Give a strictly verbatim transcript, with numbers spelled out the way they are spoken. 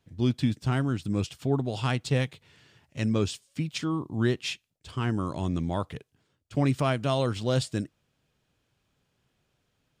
Bluetooth timer is the most affordable, high-tech, and most feature-rich timer on the market. twenty-five dollars less than